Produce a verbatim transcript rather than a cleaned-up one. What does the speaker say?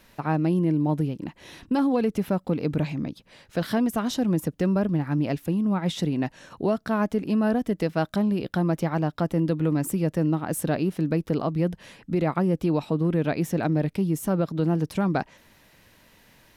العامين الماضيين. ما هو الاتفاق الإبراهيمي؟ في الخامس عشر من سبتمبر من عام ألفين وعشرين وقعت الإمارات اتفاقا لإقامة علاقات دبلوماسية مع إسرائيل في البيت الأبيض برعاية وحضور الرئيس الأمريكي السابق دونالد ترامب.